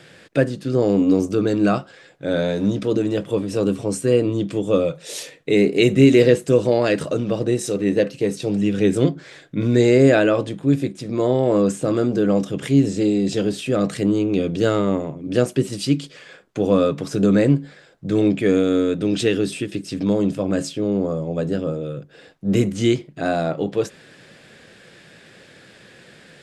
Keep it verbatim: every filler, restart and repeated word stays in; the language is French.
Pas du tout dans, dans ce domaine-là, euh, ni pour devenir professeur de français, ni pour euh, a- aider les restaurants à être onboardés sur des applications de livraison. Mais alors du coup, effectivement, au sein même de l'entreprise, j'ai, j'ai reçu un training bien, bien spécifique pour, euh, pour ce domaine. Donc, euh, donc j'ai reçu effectivement une formation, euh, on va dire, euh, dédiée à- au poste.